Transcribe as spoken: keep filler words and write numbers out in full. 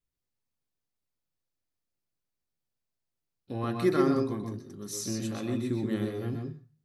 هو أكيد عنده كونتنت بس مش على اليوتيوب يعني، فاهم؟